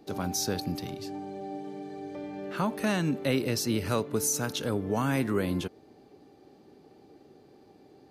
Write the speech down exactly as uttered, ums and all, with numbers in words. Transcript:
of uncertainties. How can A S E help with such a wide range of